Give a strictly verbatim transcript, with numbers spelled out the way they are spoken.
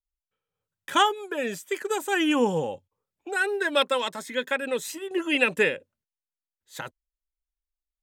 勘弁してくださいよ。なんでまた私が彼の尻拭いなんて。社